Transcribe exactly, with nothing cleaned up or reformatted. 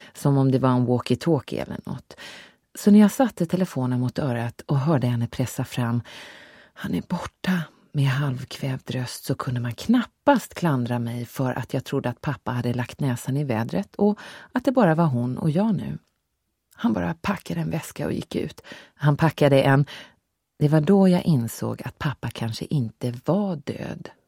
som om det var en walkie-talkie eller något. Så när jag satte telefonen mot örat och hörde henne pressa fram "Han är borta" med halvkvävd röst, så kunde man knappast klandra mig för att jag trodde att pappa hade lagt näsan i vädret och att det bara var hon och jag nu. Han bara packade en väska och gick ut. Han packade en... Det var då jag insåg att pappa kanske inte var död